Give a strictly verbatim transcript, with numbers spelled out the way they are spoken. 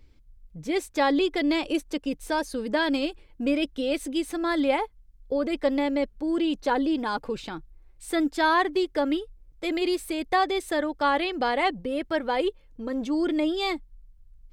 जिस चाल्ली कन्नै इस चकित्सा सुविधा ने मेरे केस गी सम्हालेआ ऐ, ओह्दे कन्नै में पूरी चाल्ली नाखुश आं। संचार दी कमी ते मेरी सेह्ता दे सरोकारें बारै बेपरवाही मंजूर नेईं ऐ।